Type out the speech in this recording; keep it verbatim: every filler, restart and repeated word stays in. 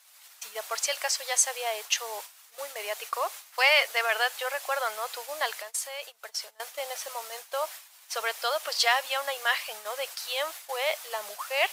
si de por sí el caso ya se había hecho muy mediático, fue de verdad, yo recuerdo, ¿no? Tuvo un alcance impresionante en ese momento. Sobre todo, pues ya había una imagen, ¿no? De quién fue la mujer